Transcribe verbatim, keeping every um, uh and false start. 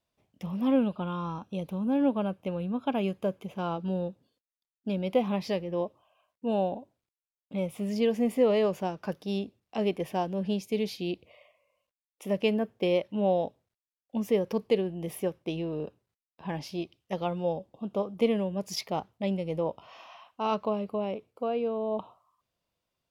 どうなるのかな。いや、どうなるのかなって、もう今から言ったってさ、もう、ね、めたい話だけど、もう、ね、鈴代先生は絵をさ、描き上げてさ、納品してるし、津田けになって、もう、音声を撮ってるんですよっていう話。だからもう、ほんと、出るのを待つしかないんだけど、ああ、怖い怖い、怖いよー。